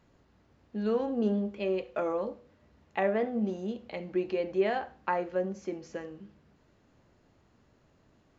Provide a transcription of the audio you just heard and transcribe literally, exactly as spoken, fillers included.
Lu Ming Teh Earl, Aaron Lee and Brigadier Ivan Simson.